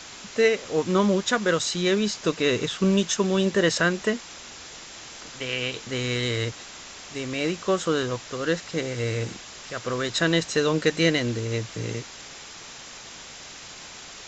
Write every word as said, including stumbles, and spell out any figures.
Te- o no muchas, pero sí he visto que es un nicho muy interesante de, de, de médicos o de doctores que, que aprovechan este don que tienen de, de